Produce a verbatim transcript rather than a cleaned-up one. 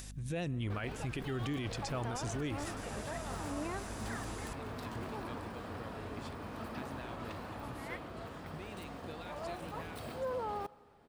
Then you might think it your duty to tell Missus Leaf.